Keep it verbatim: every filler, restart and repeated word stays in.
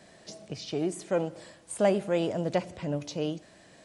issues from slavery and the death penalty.